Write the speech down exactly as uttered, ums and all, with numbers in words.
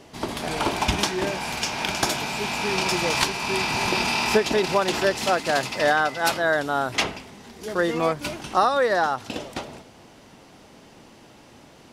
sixteen twenty-six, okay. Yeah, out there in uh, Creedmoor. Oh, yeah.